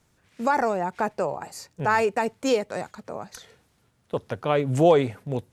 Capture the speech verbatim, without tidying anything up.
varoja katoaisi mm. tai, tai tietoja katoaisi? Totta kai voi, mutta